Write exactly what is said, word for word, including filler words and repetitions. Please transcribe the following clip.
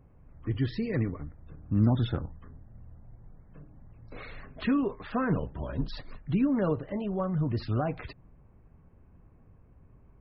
Did you see anyone? Not a soul. Two final points. Do you know of anyone who disliked